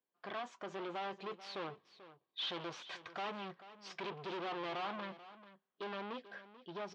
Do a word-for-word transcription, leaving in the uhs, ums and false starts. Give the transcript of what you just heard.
Краска заливает лицо, шелест ткани, скрип деревянной рамы, и на миг я